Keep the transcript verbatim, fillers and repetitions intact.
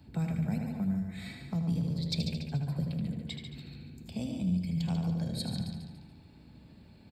bottom right corner, I'll be able to take a quick note. Okay, and you can toggle those on.